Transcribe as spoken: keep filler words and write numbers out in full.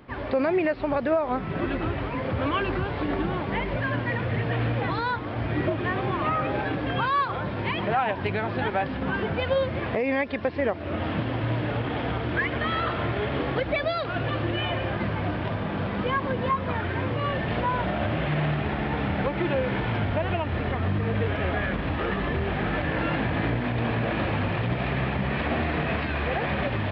Ton homme, il a son bras dehors. Hein. Maman, le gosse, il est dehors. Oh, là, t'es commencé le bas. C'est vous. Et il y en a un qui est passé là. C'est vous. Viens, regarde. Recule. Va là-bas dans le truc.